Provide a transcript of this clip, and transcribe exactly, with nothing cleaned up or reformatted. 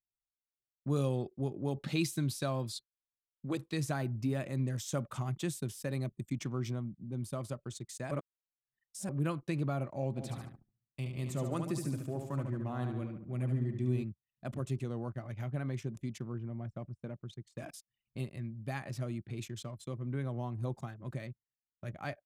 will, will, will pace themselves with this idea in their subconscious of setting up the future version of themselves up for success. But we don't think about it all the time. And, and so I want this in the forefront of your mind when, whenever you're doing a particular workout. Like, how can I make sure the future version of myself is set up for success? And, and that is how you pace yourself. So if I'm doing a long hill climb, okay, like I,